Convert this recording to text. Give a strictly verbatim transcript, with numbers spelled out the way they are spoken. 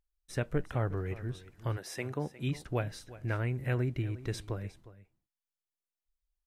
separate carburetors on a single east-west nine L E D display.